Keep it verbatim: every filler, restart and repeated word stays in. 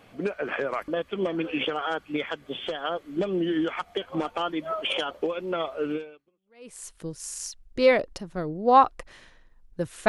بناء الحراك. ما تم من إجراءات لحد الساعة لم يحقق مطالب الشعب وأن graceful spirit of her walk, the